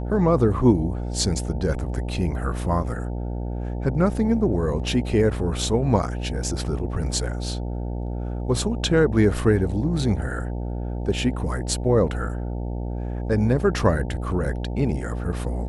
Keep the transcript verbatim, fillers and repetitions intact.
Her mother, who, since the death of the king her father, had nothing in the world she cared for so much as this little princess, was so terribly afraid of losing her that she quite spoiled her, and never tried to correct any of her faults.